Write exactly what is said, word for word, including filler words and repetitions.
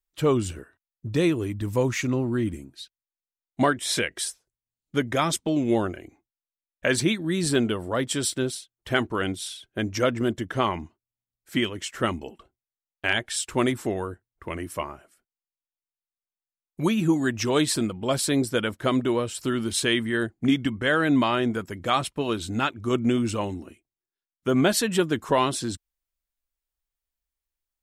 Tozer, Daily Devotional Readings. March sixth. The Gospel Warning. As he reasoned of righteousness, temperance, and judgment to come, Felix trembled. Acts twenty-four twenty-five. We who rejoice in the blessings that have come to us through the Savior need to bear in mind that the gospel is not good news only. The message of the cross is